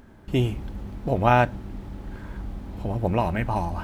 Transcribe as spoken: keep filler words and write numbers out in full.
พี่ผมว่าผมว่าผมหล่อไม่พอว่ะ